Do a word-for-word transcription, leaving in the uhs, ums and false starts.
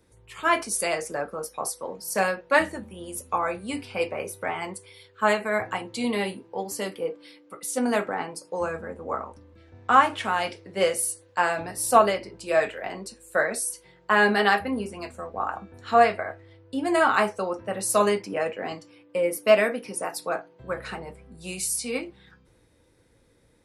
try to stay as local as possible. So both of these are U K-based brands. However, I do know you also get similar brands all over the world. I tried this um, solid deodorant first, um, and I've been using it for a while. However, even though I thought that a solid deodorant is better because that's what we're kind of used to,